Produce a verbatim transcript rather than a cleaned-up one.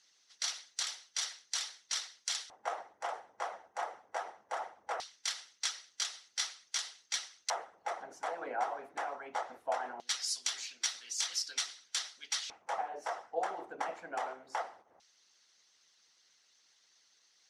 And so there we are, we've now reached the final solution for this system, which has all of the metronomes